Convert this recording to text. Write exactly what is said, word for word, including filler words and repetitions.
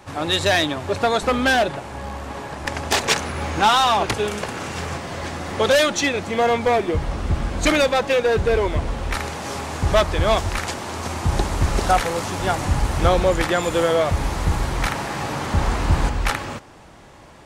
È un disegno. Questa questa merda. No! Potrei ucciderti, ma non voglio. Subito vattene da Roma. Vattene, oh! Capo, lo uccidiamo. No, mo vediamo dove va.